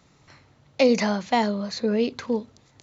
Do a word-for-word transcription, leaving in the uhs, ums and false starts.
eight five three two